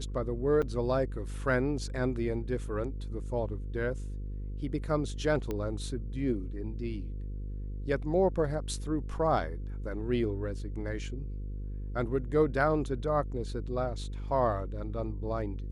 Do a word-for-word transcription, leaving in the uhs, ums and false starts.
by the words alike of friends and the indifferent to the thought of death, he becomes gentle and subdued indeed, yet more perhaps through pride than real resignation, and would go down to darkness at last hard and unblinded.